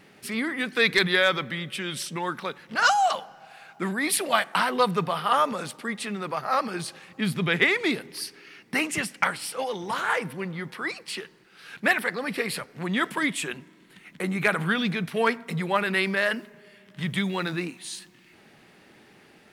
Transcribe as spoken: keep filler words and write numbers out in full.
See, you're, you're thinking, yeah, the beaches, snorkeling. No! The reason why I love the Bahamas, preaching in the Bahamas, is the Bahamians. They just are so alive when you're preaching. Matter of fact, let me tell you something. When you're preaching and you got a really good point and you want an amen, you do one of these.